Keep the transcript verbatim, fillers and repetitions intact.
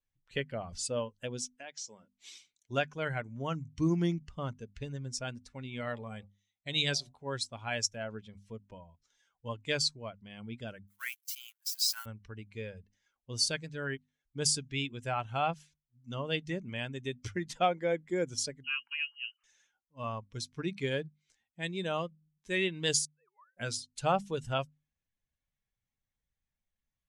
kickoff. So it was excellent. Leckler had one booming punt that pinned them inside the twenty-yard line, and he has, of course, the highest average in football. Well, guess what, man? We got a great team. This is sounding pretty good. Well, the secondary missed a beat without Huff. No, they didn't, man. They did pretty doggone good. The secondary uh, was pretty good. And, you know, they didn't miss as tough with Huff.